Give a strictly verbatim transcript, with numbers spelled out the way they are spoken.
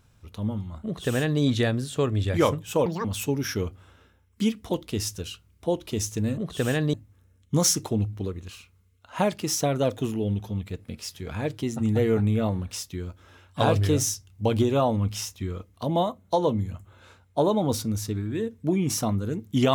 Tamam mı? Muhtemelen ne yiyeceğimizi sormayacaksın. Yok sorma ama soru şu. Bir podcaster podcast'ine muhtemelen ne... nasıl konuk bulabilir? Herkes Serdar Kuzuloğlu'nu konuk etmek istiyor. Herkes Nilay Örneği almak istiyor. Herkes Bager'i almak istiyor ama alamıyor. Alamamasının sebebi bu insanların